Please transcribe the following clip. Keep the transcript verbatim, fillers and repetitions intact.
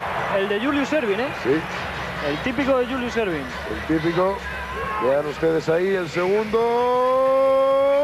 El de Julius Erving, ¿eh? Sí. El típico de Julius Erving. El típico. Vean ustedes ahí el segundo.